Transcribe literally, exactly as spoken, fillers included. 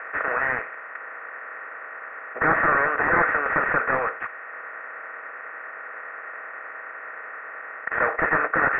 جعفر العمدة هنا في المسلسل دوت. لو كده ممكن